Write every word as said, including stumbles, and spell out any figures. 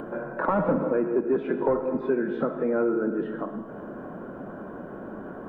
contemplate the district court considered something other than just common.